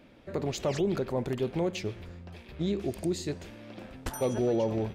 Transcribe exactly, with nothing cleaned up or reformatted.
Потому что табунга к вам придет ночью и укусит по голову.